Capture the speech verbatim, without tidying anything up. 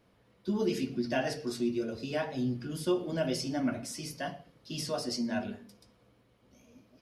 Tuvo dificultades por su ideología e incluso una vecina marxista quiso asesinarla.